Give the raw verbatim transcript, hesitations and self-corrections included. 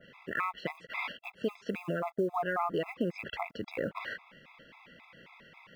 and options, it seems to be more likely what are all the other things you've tried to do.